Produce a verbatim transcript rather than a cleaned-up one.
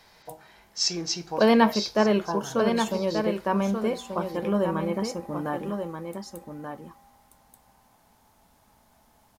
pueden afectar el curso del sueño directamente o hacerlo de manera secundaria.